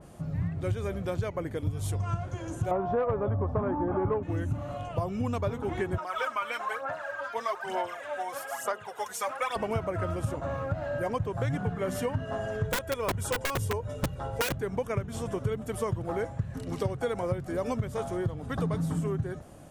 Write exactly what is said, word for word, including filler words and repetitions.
danger ezali danger ya balekanisation danger ezali kosala lelo boye banguna bali kokende malembe malembe mpona kokokisa plan na bango ya balekanisation yango tobengi population totelema biso nyonso po ete mboka na biso totelemi te biso ya congolais moto akotelema azali te yango message oyo nango mpe tobakisi susu oyo te